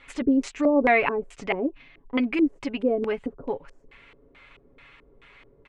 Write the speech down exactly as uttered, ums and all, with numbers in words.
to be strawberry ice today, and goose to begin with, of course.